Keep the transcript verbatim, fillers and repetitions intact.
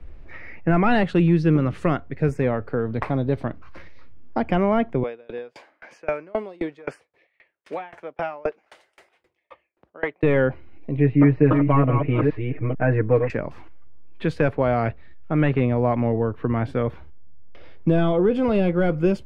And I might actually use them in the front because they are curved. They're kind of different. I kind of like the way that is. So normally you would just whack the pallet right there and just use this bottom piece as your bookshelf. Just F Y I, I'm making a lot more work for myself. Now, originally I grabbed this